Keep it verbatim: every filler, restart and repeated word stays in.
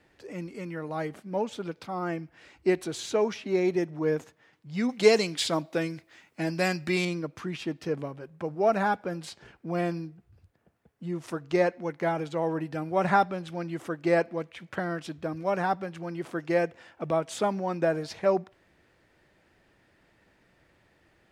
in, in your life, most of the time it's associated with you getting something and then being appreciative of it. But what happens when you forget what God has already done? What happens when you forget what your parents have done? What happens when you forget about someone that has helped